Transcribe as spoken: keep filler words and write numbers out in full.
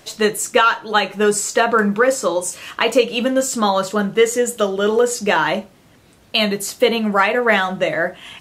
that's got like those stubborn bristles, I take even the smallest one. This is the littlest guy, and it's fitting right around there.